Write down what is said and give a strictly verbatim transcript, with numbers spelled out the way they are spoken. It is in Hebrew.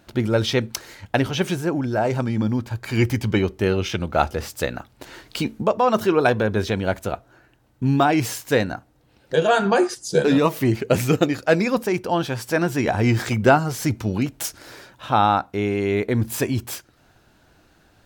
בגלל שאני חושב שזה אולי המיומנות הקריטית ביותר שנוגעת לסצנה. כי בואו נתחיל אולי באיזושהי אמירה קצרה. מהי סצנה? ערן, מהי סצנה? יופי, אז אני, אני רוצה לטעון שהסצנה זה היחידה הסיפורית האמצעית